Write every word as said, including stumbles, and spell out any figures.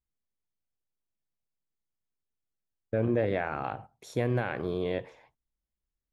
真的呀，天呐，你